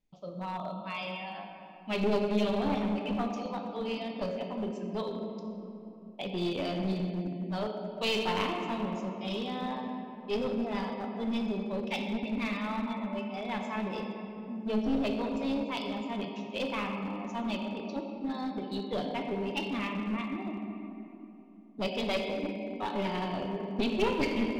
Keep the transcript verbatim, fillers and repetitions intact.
Phở bò ở ngoài, ờ, ngoài đường nhiều ấy, mấy cái con chữ bọn tôi thường sẽ không được sử dụng. Tại vì ờ, nhìn nó quê quá, xong một số cái ờ, ví dụ như là bọn tôi nên dùng phối cảnh như thế nào, hay là mấy cái làm sao để nhiều khi thầy cô sẽ dạy làm sao để dễ dàng sau này có thể chốt ờ, được ý tưởng các thứ với khách hàng chẳng hạn ấy. Mấy cái đấy cũng gọi là bí quyết.